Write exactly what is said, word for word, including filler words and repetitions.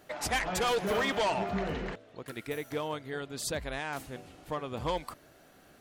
Tic-tac-toe three ball. Looking to get it going here in the second half in front of the home.